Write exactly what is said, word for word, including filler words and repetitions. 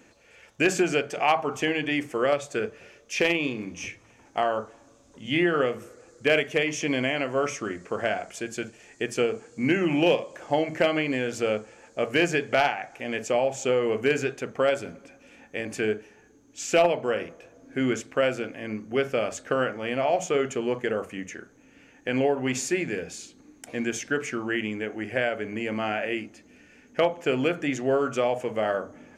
This is an opportunity for us to change our year of dedication and anniversary, perhaps. It's a it's a new look. Homecoming is a, a visit back, and it's also a visit to present, and to celebrate who is present and with us currently, and also to look at our future. And Lord, we see this in this scripture reading that we have in Nehemiah eight. Help to lift these words off of our